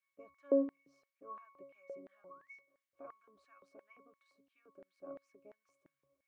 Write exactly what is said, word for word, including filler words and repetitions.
The attorneys, who had the case in hand, found themselves unable to secure themselves against her.